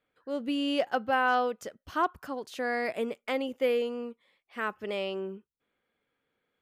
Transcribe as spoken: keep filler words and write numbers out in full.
will be about pop culture and anything happening